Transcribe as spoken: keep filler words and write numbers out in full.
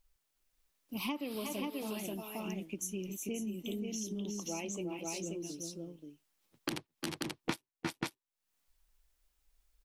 The heather was, the heather was on fire, and you could see a thin, thin smoke rising, rising slowly. slowly.